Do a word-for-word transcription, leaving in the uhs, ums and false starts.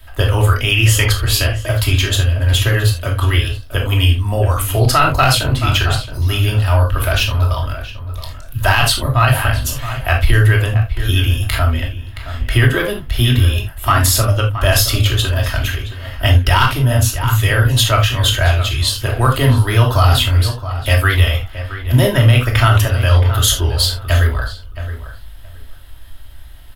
that over eighty-six percent of teachers and administrators agree that we need more full-time classroom teachers leading our professional development. That's where my friends at Peer Driven P D come in. Peer Driven P D finds some of the best teachers in the country and documents their instructional strategies that work in real classrooms every day. And then they make the content available to schools everywhere.